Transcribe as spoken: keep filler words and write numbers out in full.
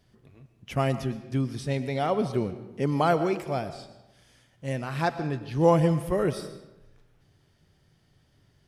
mm-hmm. trying to do the same thing I was doing in my weight class. And I happened to draw him first.